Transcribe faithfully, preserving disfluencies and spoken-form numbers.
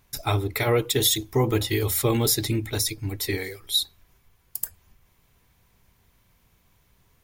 have a characteristic property of thermosetting plastic materials.